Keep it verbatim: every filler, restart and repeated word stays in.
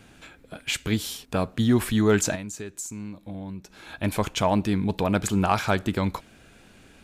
Sprich, da Biofuels einsetzen und einfach schauen, die Motoren ein bisschen nachhaltiger und